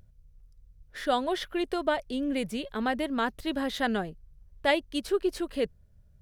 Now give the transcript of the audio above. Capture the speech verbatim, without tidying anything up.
সংস্কৃত বা ইংরেজি আমাদের মাতৃভাষা নয়, তাই কিছু কিছু ক্ষেত্রে